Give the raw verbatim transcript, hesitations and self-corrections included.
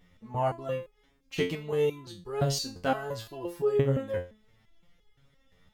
marbling chicken wings, breasts, and thighs full of flavor, and they're